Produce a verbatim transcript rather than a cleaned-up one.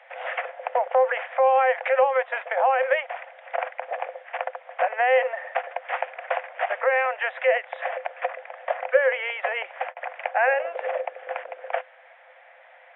well, probably five kilometres behind me, and then the ground just gets very easy, and